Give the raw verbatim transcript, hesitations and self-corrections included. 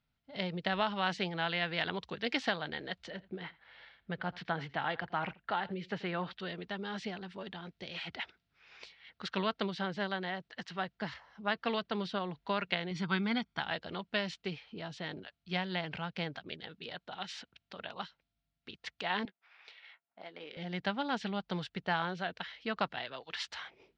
Ei mitään vahvaa signaalia vielä, mutta kuitenkin sellainen, että, että me, me katsotaan sitä aika tarkkaan, että mistä se johtuu ja mitä me asialle voidaan tehdä. Koska luottamus on sellainen, että, että vaikka, vaikka luottamus on ollut korkea, niin se voi menettää aika nopeasti ja sen jälleen rakentaminen vie taas todella pitkään. Eli, eli tavallaan se luottamus pitää ansaita joka päivä uudestaan.